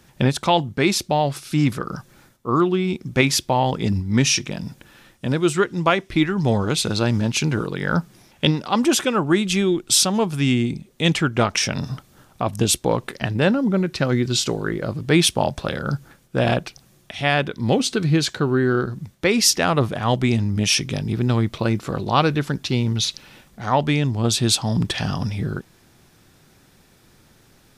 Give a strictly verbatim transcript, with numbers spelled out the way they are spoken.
And it's called Baseball Fever, Early Baseball in Michigan. And it was written by Peter Morris, as I mentioned earlier. And I'm just going to read you some of the introduction of this book, and then I'm going to tell you the story of a baseball player that had most of his career based out of Albion, Michigan. Even though he played for a lot of different teams, Albion was his hometown here.